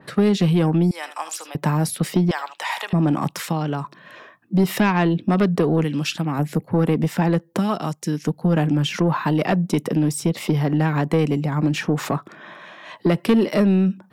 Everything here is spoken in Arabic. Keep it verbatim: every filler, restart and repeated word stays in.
تواجه يومياً أنظمة تعسفية عم تحرمها من أطفالها بفعل، ما بدي أقول المجتمع الذكوري، بفعل الطاقة الذكورة المجروحة اللي أدت إنه يصير فيها اللا عدالة اللي عم نشوفها. لكل أم